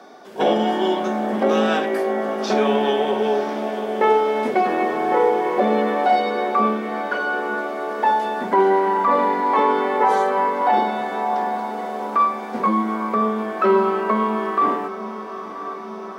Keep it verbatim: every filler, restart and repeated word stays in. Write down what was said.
Old Black Joe.